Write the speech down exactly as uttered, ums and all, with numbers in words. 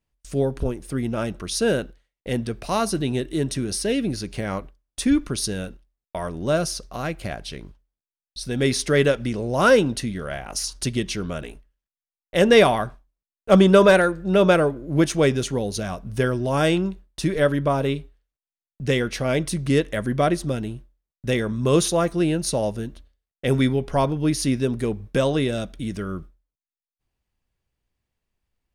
four point three nine percent, and depositing it into a savings account, two percent, are less eye-catching. So they may straight up be lying to your ass to get your money. And they are. I mean, no matter no matter which way this rolls out, they're lying to everybody. They are trying to get everybody's money. They are most likely insolvent, and we will probably see them go belly up either